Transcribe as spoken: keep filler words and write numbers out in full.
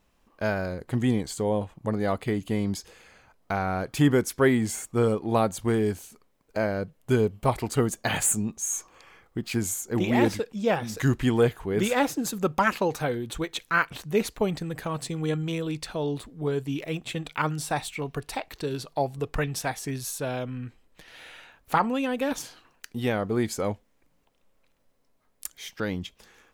uh, convenience store, one of the arcade games, uh, T-Bird sprays the lads with uh, the Battletoads essence, which is a the weird, es- yes. goopy liquid. The essence of the Battletoads, which at this point in the cartoon we are merely told were the ancient ancestral protectors of the princess's um, family, I guess? Yeah, I believe so. Strange.